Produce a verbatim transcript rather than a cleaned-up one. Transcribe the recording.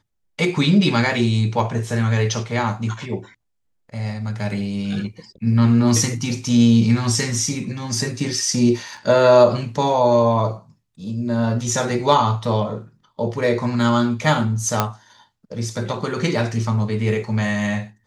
e quindi magari può apprezzare magari ciò che ha di più. Eh, magari Certo, sì. non, non Sì, sì. sentirti, non, sensi- non sentirsi eh, un po' in, eh, disadeguato oppure con una mancanza rispetto a quello che gli altri fanno vedere come